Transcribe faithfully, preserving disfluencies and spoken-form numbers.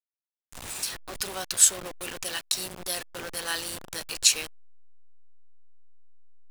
Ho trovato solo quello della Kinder, quello della Lindt, eccetera.